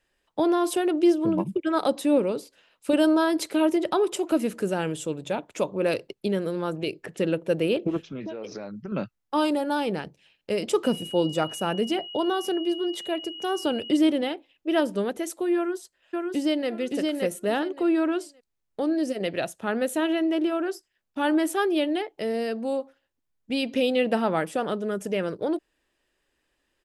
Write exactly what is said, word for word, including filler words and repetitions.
Ondan sonra biz bunu bir Tamam. fırına atıyoruz. Fırından çıkartınca ama çok hafif kızarmış olacak. Çok böyle inanılmaz bir kıtırlıkta değil. Kurutmayacağız yani, değil mi? Aynen aynen. Ee, çok hafif olacak sadece. Ondan sonra biz bunu çıkarttıktan sonra üzerine biraz domates koyuyoruz. Üzerine bir tık üzerine, fesleğen üzerine, koyuyoruz. Üzerine. Onun üzerine biraz parmesan rendeliyoruz. Parmesan yerine e, bu bir peynir daha var. Şu an adını hatırlayamadım. Onu